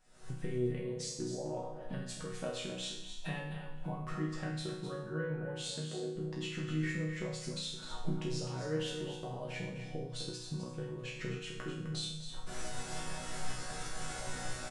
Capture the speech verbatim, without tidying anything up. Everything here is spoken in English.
fade against the wall, and his professors, and, on pretense of rendering more simple the distribution of justice, were desirous of abolishing the whole system of English jurisprudence.